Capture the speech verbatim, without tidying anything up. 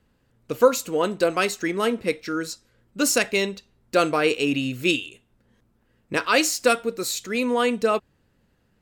The first one done by Streamline Pictures, the second done by A D V. Now, I stuck with the Streamline dub